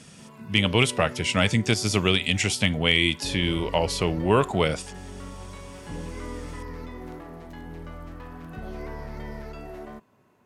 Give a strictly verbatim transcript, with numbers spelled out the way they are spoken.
being a Buddhist practitioner, I think this is a really interesting way to also work with